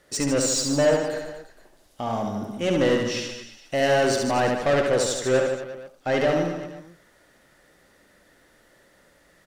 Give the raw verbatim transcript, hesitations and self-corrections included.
using the smoke um, image as my particle strip item.